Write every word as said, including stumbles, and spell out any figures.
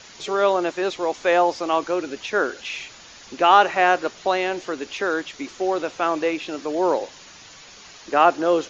Israel, and if Israel fails, then I'll go to the church. God had a plan for the church before the foundation of the world. God knows